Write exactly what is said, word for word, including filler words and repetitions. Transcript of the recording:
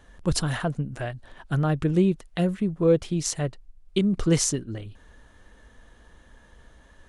But I hadn't then, and I believed every word he said implicitly.